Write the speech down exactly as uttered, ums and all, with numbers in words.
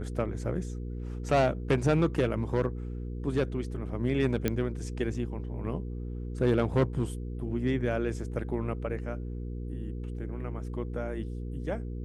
estable, ¿sabes? O sea, pensando que a lo mejor, pues ya tuviste una familia, independientemente si quieres hijos o no. O sea, y a lo mejor, pues, tu vida ideal es estar con una pareja y, pues, tener una mascota y, y ya.